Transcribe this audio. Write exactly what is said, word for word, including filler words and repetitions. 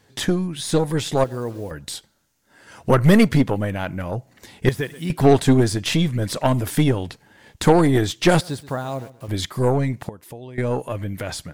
two Silver Slugger Awards. What many people may not know is that equal to his achievements on the field, Torey is just as proud of his growing portfolio of investments.